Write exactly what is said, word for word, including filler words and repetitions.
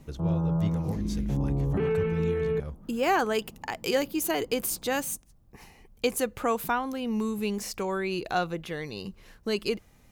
as well, the Viggo Mortensen flick from a couple of years ago. Yeah, like like you said, it's just it's a profoundly moving story of a journey. Like it